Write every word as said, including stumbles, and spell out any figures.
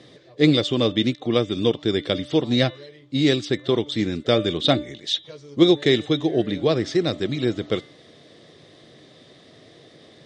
en las zonas vinícolas del norte de California y el sector occidental de Los Ángeles, luego que el fuego obligó a decenas de miles de personas